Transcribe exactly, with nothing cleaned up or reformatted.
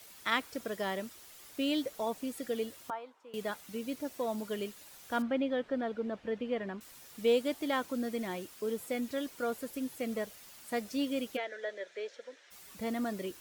act പ്രകാരം field ഓഫീസുകളിൽ file ചെയ്ത വിവിധ ഫോമുകളിൽ കമ്പനികൾക്ക് നൽകുന്ന പ്രതികരണം വേഗത്തിലാക്കുന്നതിനായി ഒരു സെൻട്രൽ പ്രോസസ്സിംഗ് സെന്റർ സജ്ജീകരിക്കാനുള്ള നിർദ്ദേശവും ധനമന്ത്രി